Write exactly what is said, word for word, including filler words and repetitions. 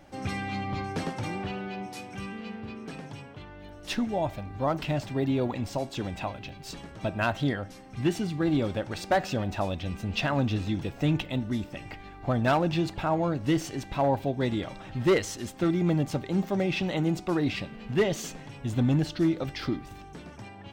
Too often, broadcast radio insults your intelligence, but not here. This is radio that respects your intelligence and challenges you to think and rethink. Where knowledge is power, this is powerful radio. This is thirty minutes of information and inspiration. This is the Ministry of Truth.